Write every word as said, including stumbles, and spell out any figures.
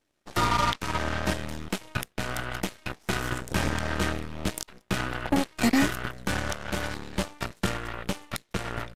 ったら